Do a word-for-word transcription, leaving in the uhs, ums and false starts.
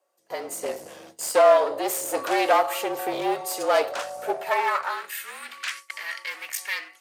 Pensive. So this is a great option for you to like prepare your own food and expand